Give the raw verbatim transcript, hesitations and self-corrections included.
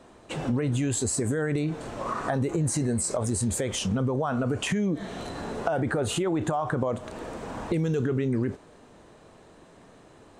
reduce the severity and the incidence of this infection. Number one. Number two, uh, because here we talk about immunoglobulin